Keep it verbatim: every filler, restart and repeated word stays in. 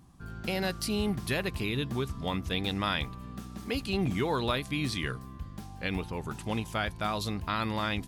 and a team dedicated with one thing in mind: making your life easier. And with over twenty-five thousand online